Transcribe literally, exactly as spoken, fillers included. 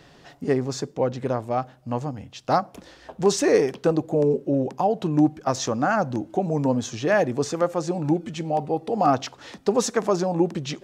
e aí você pode gravar novamente, tá? Você, estando com o Auto Loop acionado, como o nome sugere, você vai fazer um loop de modo automático. Então você quer fazer um loop de